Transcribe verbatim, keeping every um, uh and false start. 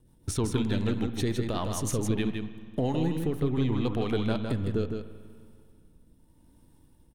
റിസോർട്ടിൽ ഞങ്ങൾ ബുക്ക് ചെയ്ത താമസ സൗകര്യം ഓൺലൈൻ ഫോട്ടോകളിൽ ഉള്ള പോലല്ല എന്നത്